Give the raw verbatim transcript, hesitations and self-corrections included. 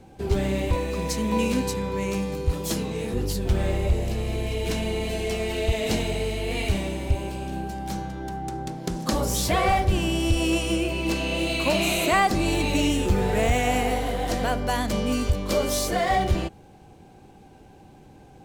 Continue to reign, continue to reign. Kò sẹ́ni, kò sẹ́ni bí rẹ̀, bàbá mi. Kò sẹ́ni.